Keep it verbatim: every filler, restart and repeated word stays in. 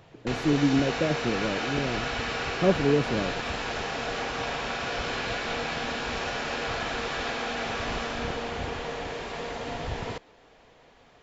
Let's see if we can make that shit work. Yeah. Hopefully this works.